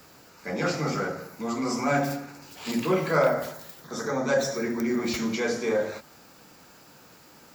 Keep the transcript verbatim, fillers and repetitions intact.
Конечно же, нужно знать не только законодательство, регулирующее участие